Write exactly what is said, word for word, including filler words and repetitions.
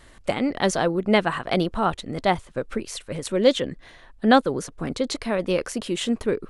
Then, as I would never have any part in the death of a priest for his religion, another was appointed to carry the execution through.